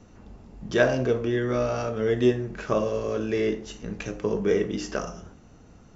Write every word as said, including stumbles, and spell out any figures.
Jalan Gembira Meridian College and Keppel Bay Vista